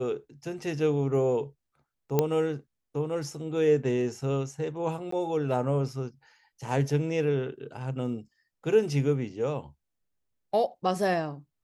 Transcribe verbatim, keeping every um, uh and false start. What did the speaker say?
그 전체적으로 돈을 돈을 쓴 거에 대해서 세부 항목을 나눠서 잘 정리를 하는 그런 직업이죠. 어, 맞아요.